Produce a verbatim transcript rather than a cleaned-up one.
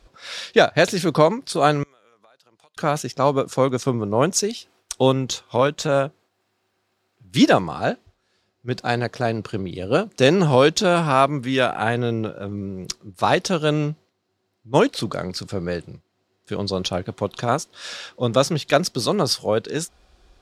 Ja, herzlich willkommen zu einem weiteren Podcast, ich glaube Folge fünfundneunzig und heute wieder mal mit einer kleinen Premiere, denn heute haben wir einen ähm, weiteren Neuzugang zu vermelden für unseren Schalke-Podcast und was mich ganz besonders freut ist,